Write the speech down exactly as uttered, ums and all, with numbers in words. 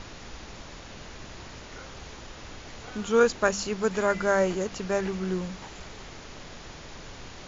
джой спасибо дорогая я тебя люблю